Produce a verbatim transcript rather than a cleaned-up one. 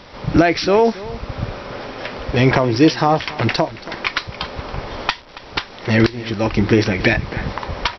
like so. Then comes this half on top, and everything should lock in place like that.